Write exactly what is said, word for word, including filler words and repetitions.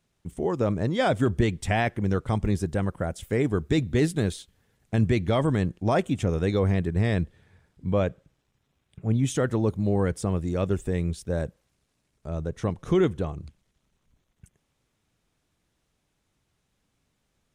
for them. And yeah, if you're big tech, I mean, there are companies that Democrats favor. Big business and big government like each other. They go hand in hand. But when you start to look more at some of the other things that uh, that Trump could have done,